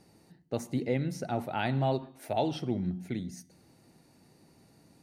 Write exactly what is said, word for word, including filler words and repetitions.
dass die Ems auf einmal falsch rum fließt.